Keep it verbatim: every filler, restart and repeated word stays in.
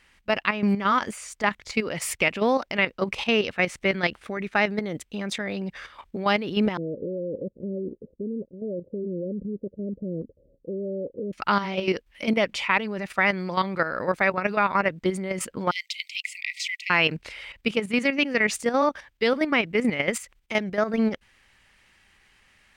but I'm not stuck to a schedule, and I'm okay if I spend like forty-five minutes answering one email, or if I spend an hour creating one piece of content, or if I end up chatting with a friend longer, or if I want to go out on a business lunch and take some extra time, because these are things that are still building my business and building